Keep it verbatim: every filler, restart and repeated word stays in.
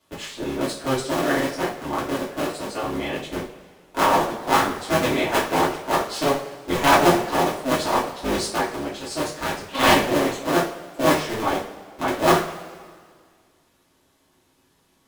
Interesting, most coastal areas that come under the coastal zone management uh, requirements, where they may have large parks. So we have what we call the forest opportunity spectrum, which is those kinds of categories where forestry might, might work.